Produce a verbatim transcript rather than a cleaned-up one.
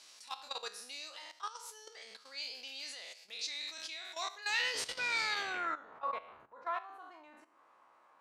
talk about what's new and awesome in Korean indie music. Make sure you click here for playlist. Okay, we're trying out something new today.